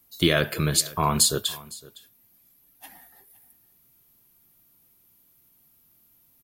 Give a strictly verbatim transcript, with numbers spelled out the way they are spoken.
the alchemist answered.